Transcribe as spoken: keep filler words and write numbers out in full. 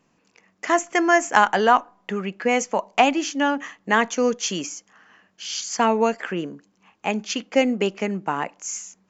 customers are allowed to request for additional nacho cheese sour cream and chicken bacon bites